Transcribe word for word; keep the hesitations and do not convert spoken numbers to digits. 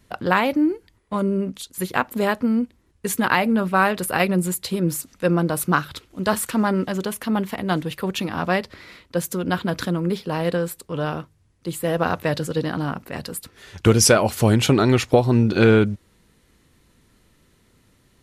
Leiden und sich abwerten ist eine eigene Wahl des eigenen Systems, wenn man das macht. Und das kann man, also das kann man verändern durch Coachingarbeit, dass du nach einer Trennung nicht leidest oder dich selber abwertest oder den anderen abwertest. Du hattest ja auch vorhin schon angesprochen, äh,